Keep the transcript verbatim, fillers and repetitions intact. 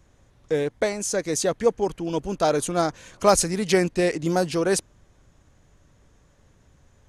eh, pensa che sia più opportuno puntare su una classe dirigente di maggiore esperienza